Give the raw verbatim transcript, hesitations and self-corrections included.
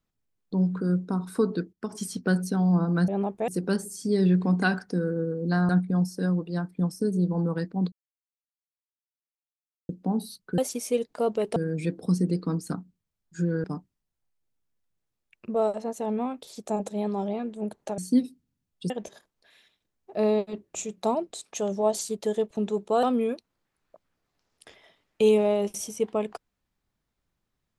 Donc, euh, par faute de participation à ma... Il y en a pas. Je ne sais pas si je contacte euh, l'influenceur ou bien influenceuse, ils vont me répondre. Je pense que Si c'est le cas, bah, t'as- euh, je vais procéder comme ça. Je pas bah, sincèrement, qui tente rien n'a rien, donc t'as rien passif. Je- à perdre. Euh, tu tentes, tu vois s'ils te répondent ou pas, tant mieux. Et euh, si c'est pas le cas,